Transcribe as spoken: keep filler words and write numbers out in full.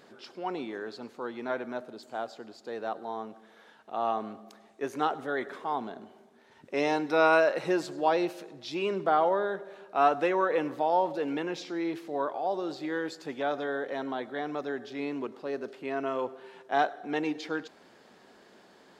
twenty years, and for a United Methodist pastor to stay that long um, is not very common. And uh, his wife, Jean Bauer, uh, they were involved in ministry for all those years together, and my grandmother, Jean, would play the piano at many churches.